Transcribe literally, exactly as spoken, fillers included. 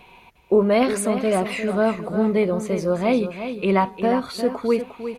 Omer sentait la fureur gronder dans ses oreilles et la peur secouer.